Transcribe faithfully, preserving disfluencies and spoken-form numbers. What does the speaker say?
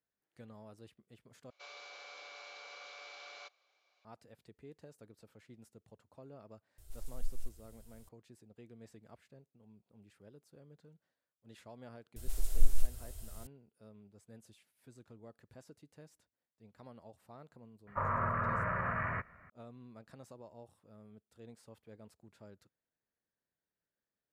Genau, also ich, ich steuere Art F T P-Test, da gibt es ja verschiedenste Protokolle, aber das mache ich sozusagen mit meinen Coaches in regelmäßigen Abständen, um, um die Schwelle zu ermitteln. Und ich schaue mir halt gewisse Trainingseinheiten an, ähm, das nennt sich Physical Work Capacity Test, den kann man auch fahren, kann man so einen Stufen testen. Ähm, man kann das aber auch äh, mit Trainingssoftware ganz gut halt